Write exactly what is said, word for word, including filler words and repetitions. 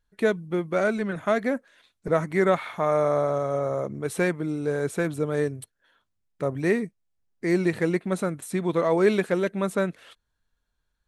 مركب بأقل من حاجة، راح جه راح آه، سايب ال- سايب زمايلنا. طب ليه؟ ايه اللي يخليك مثلا تسيبه؟ طب او ايه اللي خلاك مثلا